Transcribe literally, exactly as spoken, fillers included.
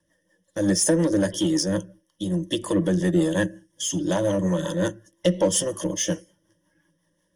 All'esterno della chiesa, in un piccolo belvedere, sull'ala romana, è posta una croce.